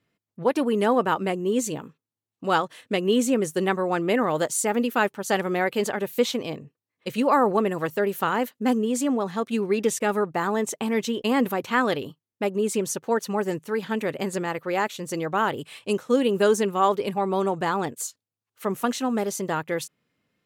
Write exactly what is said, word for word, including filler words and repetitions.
What do we know about magnesium? Well, magnesium is the number one mineral that seventy-five percent of Americans are deficient in. If you are a woman over thirty-five, magnesium will help you rediscover balance, energy, and vitality. Magnesium supports more than three hundred enzymatic reactions in your body, including those involved in hormonal balance. From functional medicine doctors